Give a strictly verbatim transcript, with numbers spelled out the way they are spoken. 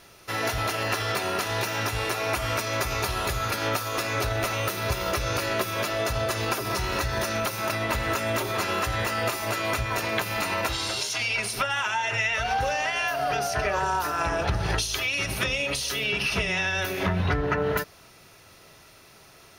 She's fighting with the sky. She thinks she can.